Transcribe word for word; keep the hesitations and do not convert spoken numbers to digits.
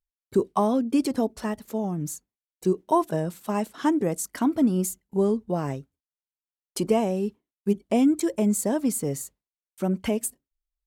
to all digital platforms, to over five hundred companies worldwide. Today, with end-to-end services, from text